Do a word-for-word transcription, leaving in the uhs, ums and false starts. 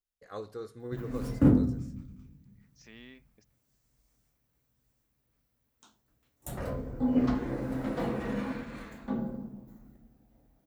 autos muy lujosos entonces. Sí.